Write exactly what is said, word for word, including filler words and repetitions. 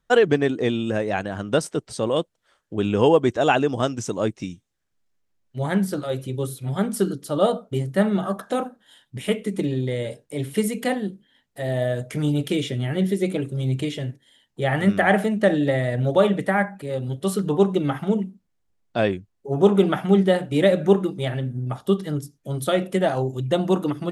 فرق بين ال... ال... يعني هندسه اتصالات واللي هو بيتقال عليه مهندس الاي تي. مهندس الاي تي، بص، مهندس الاتصالات بيهتم اكتر بحته الفيزيكال كوميونيكيشن. يعني ايه الفيزيكال كوميونيكيشن؟ يعني انت امم. عارف انت الموبايل بتاعك متصل ببرج محمول، ايوه. وبرج المحمول ده بيراقب برج، يعني محطوط اون سايت كده او قدام برج محمول